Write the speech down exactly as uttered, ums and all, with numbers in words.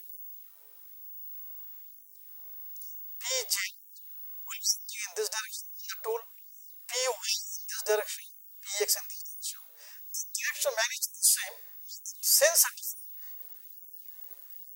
P J will send you in this direction in the tool, P Y in this direction, P X in this direction. The direction magnitude is the same, sense at